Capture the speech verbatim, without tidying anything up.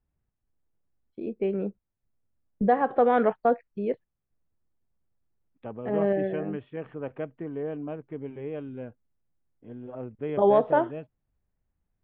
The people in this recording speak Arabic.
في ايه تاني؟ دهب طبعا رحتها كتير. طب رحت شرم آه. الشيخ، ركبت اللي هي المركب اللي هي ال- الأرضية بتاعتها غواصة. ده؟